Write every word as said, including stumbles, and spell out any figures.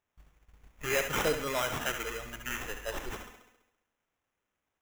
The episode relies heavily on the music as the